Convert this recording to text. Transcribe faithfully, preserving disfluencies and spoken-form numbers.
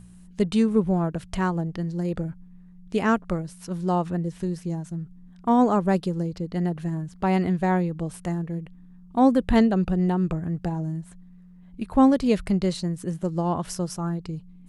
the due reward of talent and labor, the outbursts of love and enthusiasm, all are regulated in advance by an invariable standard. All depend upon number and balance. Equality of conditions is the law of society,